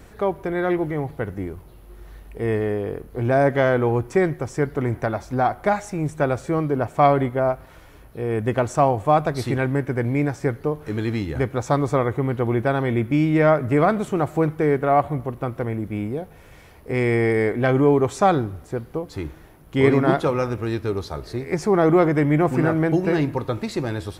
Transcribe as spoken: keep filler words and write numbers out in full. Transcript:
Obtener algo que hemos perdido. Eh, en la década de los ochenta, ¿cierto? La, la casi instalación de la fábrica eh, de calzados Bata, que sí. finalmente termina, ¿cierto? En Melipilla. Desplazándose a la región metropolitana, Melipilla, llevándose una fuente de trabajo importante a Melipilla. Eh, la grúa Eurosal, ¿cierto? Sí. Que Hoy era una, mucho hablar del proyecto Eurosal, ¿sí? Esa es una grúa que terminó una finalmente... Una pugna importantísima en esos